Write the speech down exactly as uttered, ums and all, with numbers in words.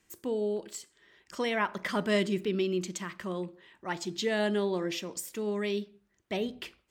sport, clear out the cupboard you've been meaning to tackle, write a journal or a short story, bake,